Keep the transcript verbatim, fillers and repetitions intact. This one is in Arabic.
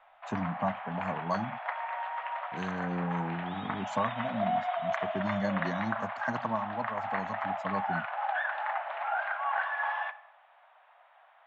السيشن بتاعته كلها اونلاين. آه، وبصراحه لا مش- مستفيدين جامد يعني، كانت حاجه طبعا مبادره على فكره وزاره الاتصالات يعني.